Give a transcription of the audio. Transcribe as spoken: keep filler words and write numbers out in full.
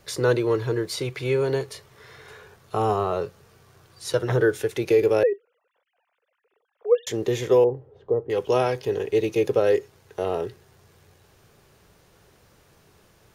It's ninety-one hundred C P U in it, uh, seven hundred fifty gigabyte Western Digital Scorpio Black, and an eighty gigabyte uh,